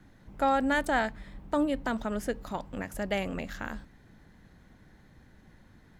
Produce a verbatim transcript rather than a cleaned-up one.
ก็น่าจะต้องยึดตามความรู้สึกของนักแสดงไหมคะ